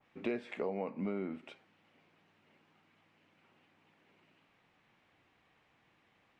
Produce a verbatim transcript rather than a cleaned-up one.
The disc I want moved.